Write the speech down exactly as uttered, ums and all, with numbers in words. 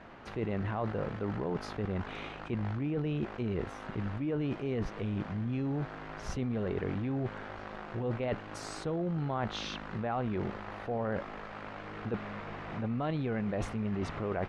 fit in, how the, the roads fit in. It really is, it really is a new simulator. You will get so much value for the, the money you're investing in this product.